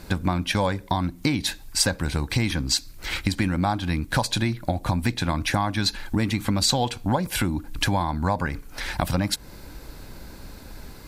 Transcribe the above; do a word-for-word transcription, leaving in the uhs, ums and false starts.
of Mountjoy on eight separate occasions. He's been remanded in custody or convicted on charges ranging from assault right through to armed robbery. And for the next